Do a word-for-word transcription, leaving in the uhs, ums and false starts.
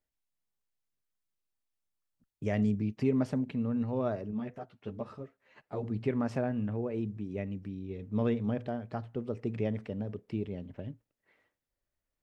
يعني بيطير مثلا، ممكن نقول ان هو الميه بتاعته بتتبخر، او بيطير مثلا ان هو ايه بي يعني بي الميه المية بتاع- بتاعته بتفضل تجري يعني، كأنها بتطير يعني، فاهم؟